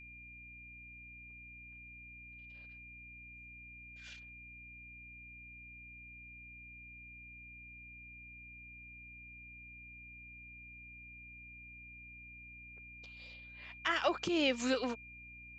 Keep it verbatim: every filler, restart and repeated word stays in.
Ah, ok, vous,